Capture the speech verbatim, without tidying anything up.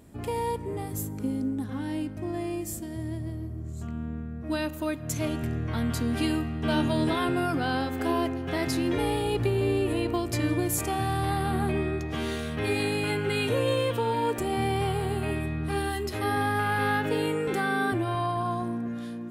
wickedness in high places. Wherefore take unto you the whole armor of God, that ye may be able to withstand in the evil day.